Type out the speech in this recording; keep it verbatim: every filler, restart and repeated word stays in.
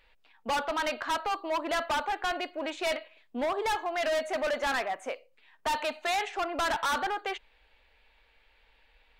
বর্তমানে ঘাতক মহিলা পাথারকান্দি পুলিশের মহিলা হোমে রয়েছে বলে জানা গেছে। তাকে ফের শনিবার আদালতে